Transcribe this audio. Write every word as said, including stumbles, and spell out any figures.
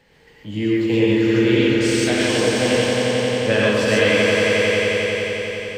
You can create a special thing that'll say,